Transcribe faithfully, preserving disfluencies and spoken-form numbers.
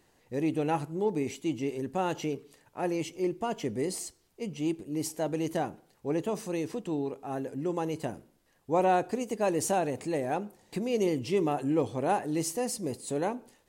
Irridu naħdmu biex tiġi il-paċi għaliex il-paċi biss iġġib l-istabilità u li toffri futur għall-umanità. Wara kritika li saret leha, kmieni l-ġimgħa l-oħra l-istess Metsola